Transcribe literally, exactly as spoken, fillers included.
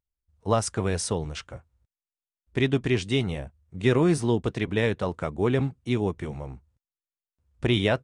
Ласковое солнышко. Предупреждение: герои злоупотребляют алкоголем и опиумом. Приятно.